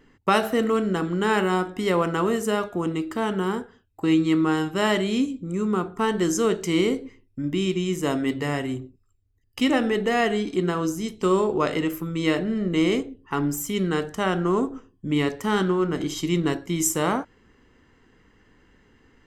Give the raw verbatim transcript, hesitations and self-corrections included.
Parthenon na mnara pia wanaweza kuonekana kwenye mandhari nyuma pande zote mbili za medali. Kila medali ina uzito wa elfu mia nne hamsini na tano mia tano ishirini na tisa